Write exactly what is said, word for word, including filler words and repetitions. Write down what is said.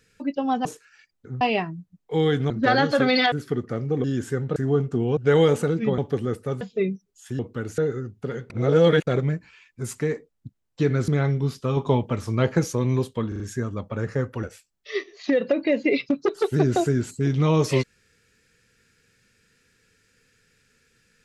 Un poquito más allá. Uy, no, ya la terminé disfrutándolo y siempre sigo en tu voz. Debo de hacer el sí. Como, pues la estás. Sí, sí per se, no le debo gritarme. Es que quienes me han gustado como personajes son los policías, la pareja de policías. Cierto que sí. Sí, sí, sí, no, sus